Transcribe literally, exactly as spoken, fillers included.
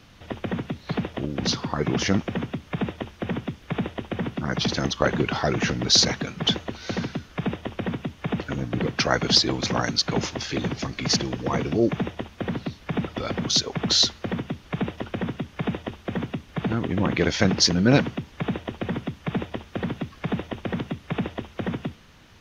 Heidelschen. Actually sounds quite good. Heidelschen the second. And then we've got Tribe of Seals, Lions, Golf and Feeling Funky, still wide of all. Purple Silks. Now we might get a fence in a minute.